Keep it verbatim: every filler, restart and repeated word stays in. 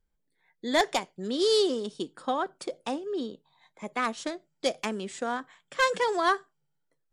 Look at me, he called to Amy. 他大声对艾米说，看看我。